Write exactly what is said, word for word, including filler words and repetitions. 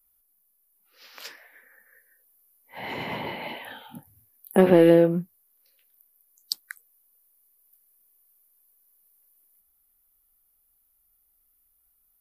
אבל